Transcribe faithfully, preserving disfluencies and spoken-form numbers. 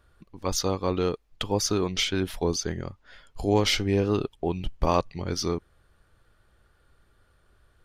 Wasserralle, Drossel- und Schilfrohrsänger, Rohrschwärl und Bartmeise.